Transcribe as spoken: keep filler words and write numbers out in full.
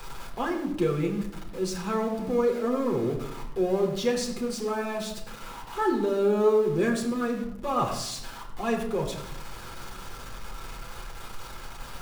I'm going as Harold Boy Earl, or Jessica's last, hello, there's my bus. I've got